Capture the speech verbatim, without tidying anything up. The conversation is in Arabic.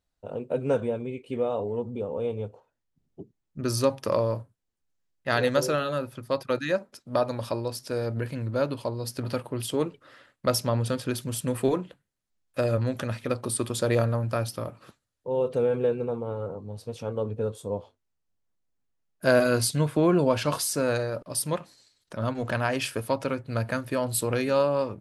اجنبي، امريكي بقى او اوروبي او ايا يكن. بالظبط اه. يعني يعتبر. مثلا انا في الفتره ديت بعد ما خلصت بريكنج باد وخلصت بيتر كول سول، بسمع مسلسل اسمه سنو فول. آه ممكن احكي لك قصته سريعا لو انت عايز تعرف. اه تمام، لان انا ما ما سمعتش عنه قبل كده بصراحه. آه سنو فول هو شخص آه اسمر، تمام، وكان عايش في فتره ما كان في عنصريه